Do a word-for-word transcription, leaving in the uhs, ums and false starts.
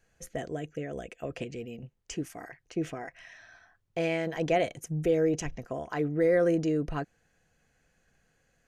that likely are like, okay, Jadine, too far, too far. And I get it. It's very technical. I rarely do podcasts